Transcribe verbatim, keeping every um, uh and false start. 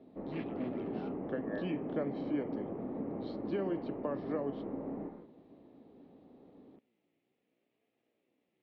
Какие конфеты? Сделайте, пожалуйста.